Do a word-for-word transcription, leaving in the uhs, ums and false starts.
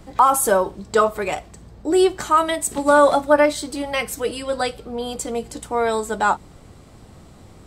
Also, don't forget, leave comments below of what I should do next, what you would like me to make tutorials about.